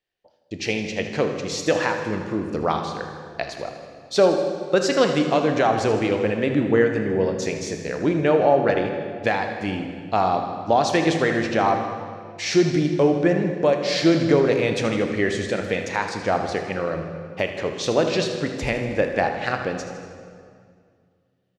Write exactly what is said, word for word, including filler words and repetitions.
To change head coach, you still have to improve the roster as well. So let's take a look at the other jobs that will be open and maybe where the New Orleans Saints sit there. We know already that the uh, Las Vegas Raiders job should be open, but should go to Antonio Pierce, who's done a fantastic job as their interim head coach. So let's just pretend that that happens.